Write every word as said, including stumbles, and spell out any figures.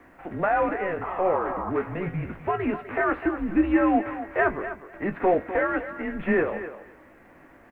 Loud and hard, what may be the funniest Paris Hilton video ever. It's called Paris in Jail.